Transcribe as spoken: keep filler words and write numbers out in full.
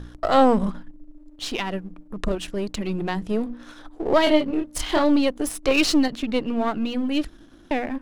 Oh," she added reproachfully, turning to Matthew, "why didn't you tell me at the station that you didn't want me? Leave her."